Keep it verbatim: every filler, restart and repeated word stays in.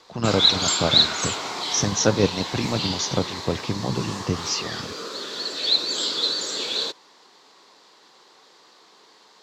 alcuna ragione apparente, senza averne prima dimostrato in qualche modo l'intenzione.